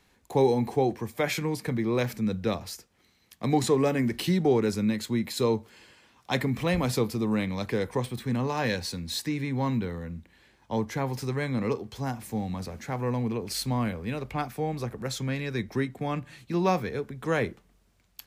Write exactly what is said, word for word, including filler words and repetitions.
quote-unquote professionals can be left in the dust. I'm also learning the keyboard as of next week, so I can play myself to the ring like a cross between Elias and Stevie Wonder, and I'll travel to the ring on a little platform as I travel along with a little smile. You know the platforms like at WrestleMania, the Greek one? You'll love it. It'll be great.